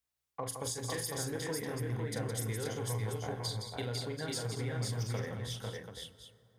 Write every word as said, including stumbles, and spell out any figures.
Els passatgers també podien utilitzar vestidors o els despatx, i la cuina servia menús calents.